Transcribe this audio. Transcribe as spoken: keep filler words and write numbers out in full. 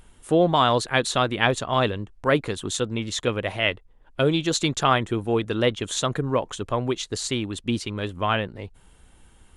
Four miles outside the outer island, breakers were suddenly discovered ahead, only just in time to avoid the ledge of sunken rocks upon which the sea was beating most violently.